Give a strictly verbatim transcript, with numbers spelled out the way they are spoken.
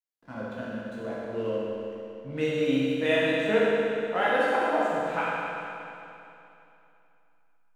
kind of turned into like a little mini family trip. All right, let's talk about some pop.